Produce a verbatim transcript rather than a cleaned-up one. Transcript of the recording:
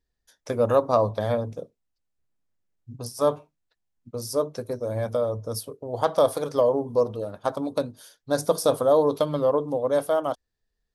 تجربها او تع- بالظبط. بالظبط كده، يعني ده تسويق. وحتى فكرة العروض برضو، يعني حتى ممكن ناس تخسر في الأول وتعمل عروض مغرية فعلا